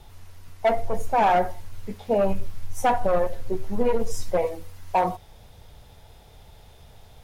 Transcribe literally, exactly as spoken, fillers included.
At the start, Piquet suffered with wheel spin on